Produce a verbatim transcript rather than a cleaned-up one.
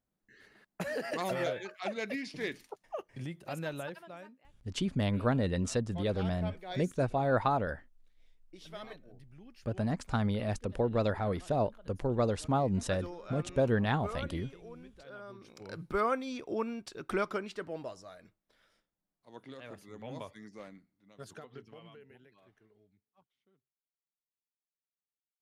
The chief man grunted and said to the other men, "Make the fire hotter." But the next time he asked the poor brother how he felt, the poor brother smiled and said, "Much better now, thank you." Bernie und Klör können nicht der Bomber sein. Aber Klör könnte der Morphling sein. Es gab eine Bombe im Electrical oben.